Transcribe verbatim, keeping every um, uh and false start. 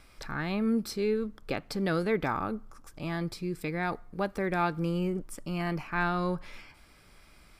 time to get to know their dogs and to figure out what their dog needs and how